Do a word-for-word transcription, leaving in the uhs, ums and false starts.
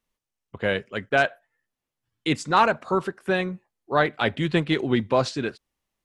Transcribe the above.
Okay, like that. It's not a perfect thing, right? I do think it will be busted at